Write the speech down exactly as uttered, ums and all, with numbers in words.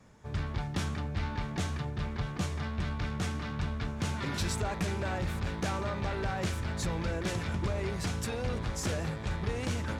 And just like a knife down on my life, so many ways to set me